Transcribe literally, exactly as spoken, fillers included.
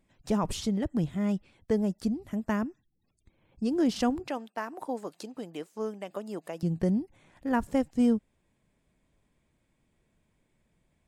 cho học sinh lớp mười hai từ ngày chín tháng tám. Những người sống trong tám khu vực chính quyền địa phương đang có nhiều ca dương tính là Fairfield,